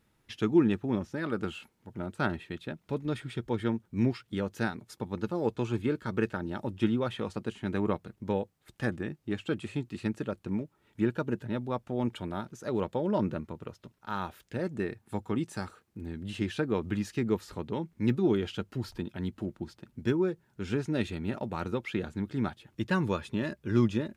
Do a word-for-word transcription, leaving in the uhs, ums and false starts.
szczególnie północnej, ale też w ogóle na całym świecie, podnosił się poziom mórz i oceanów. Spowodowało to, że Wielka Brytania oddzieliła się ostatecznie od Europy, bo wtedy, jeszcze dziesięć tysięcy lat temu, Wielka Brytania była połączona z Europą lądem po prostu. A wtedy w okolicach dzisiejszego Bliskiego Wschodu nie było jeszcze pustyń ani półpustyń. Były żyzne ziemie o bardzo przyjaznym klimacie. I tam właśnie ludzie